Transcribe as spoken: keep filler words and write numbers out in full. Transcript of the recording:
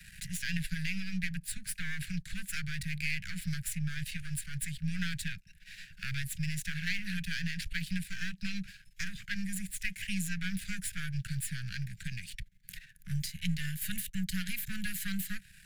ist eine Verlängerung der Bezugsdauer von Kurzarbeitergeld auf maximal vierundzwanzig Monate. Arbeitsminister Heil hatte eine entsprechende Verordnung auch angesichts der Krise beim Volkswagen-Konzern angekündigt. Und in der fünften Tarifrunde von Volkswagen